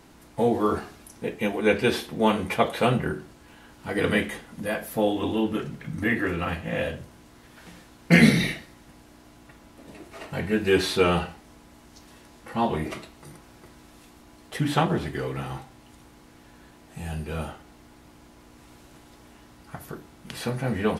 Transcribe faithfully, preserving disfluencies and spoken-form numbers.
over that this one tucks under. I got to make that fold a little bit bigger than I had. I did this uh, probably two summers ago now, and uh, I for, sometimes you don't